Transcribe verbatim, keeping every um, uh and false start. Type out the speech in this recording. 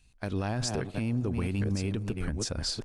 At last there came the waiting maid of the princess.